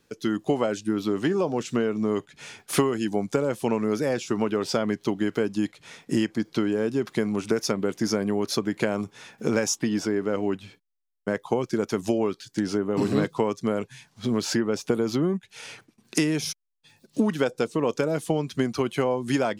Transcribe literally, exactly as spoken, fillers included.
Kovács Győző villamosmérnök, fölhívom telefonon, ő az első magyar számítógép egyik építője egyébként, most december tizennyolcadikán lesz tíz éve, hogy meghalt, illetve volt tíz éve, hogy meghalt, mert most szilveszterezünk, és úgy vette föl a telefont, mint hogyha világ